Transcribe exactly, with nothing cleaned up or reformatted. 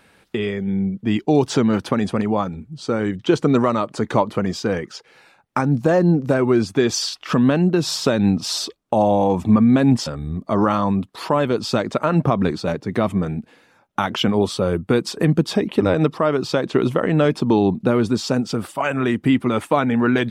in the autumn of twenty twenty-one, so just in the run-up to COP twenty-six. And then there was this tremendous sense of momentum around private sector and public sector, government action also. But in particular, in the private sector, it was very notable. There was this sense of finally people are finding religion